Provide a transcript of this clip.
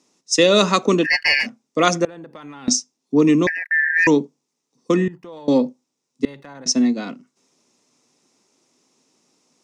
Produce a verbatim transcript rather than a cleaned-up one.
C E hakkunde Place de l'Indépendance woni nokku hollitowo jeytare Sénégal.